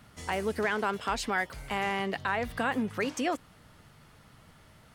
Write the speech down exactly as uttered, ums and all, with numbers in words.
I look around on Poshmark, and I've gotten great deals.